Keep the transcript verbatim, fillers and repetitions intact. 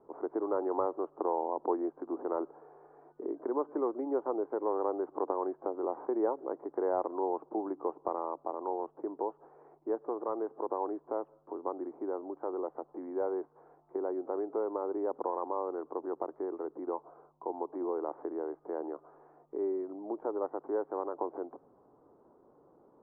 ofrecer un año más nuestro apoyo institucional. Eh, creemos que los niños han de ser los grandes protagonistas de la feria, hay que crear nuevos públicos para, para nuevos tiempos, y a estos grandes protagonistas pues van dirigidas muchas de las actividades que el Ayuntamiento de Madrid ha programado en el propio Parque del Retiro con motivo de la feria de este año. Eh, muchas de las actividades se van a concentrar